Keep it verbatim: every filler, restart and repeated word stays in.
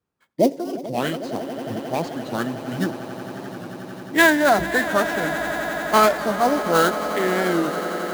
What were the clients like and the prospects writing for you? Yeah, yeah, great question. Uh, so how it works is